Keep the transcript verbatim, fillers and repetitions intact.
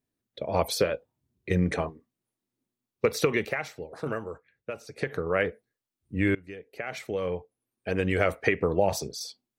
to offset income, but still get cash flow. Remember, that's the kicker, right? You get cash flow and then you have paper losses.